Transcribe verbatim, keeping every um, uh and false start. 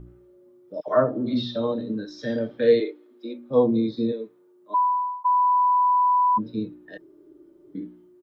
The art will be shown in the Santa Fe Depot Museum on seventeenth and